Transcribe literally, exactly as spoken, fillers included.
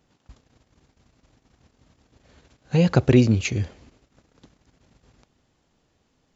а я капризничаю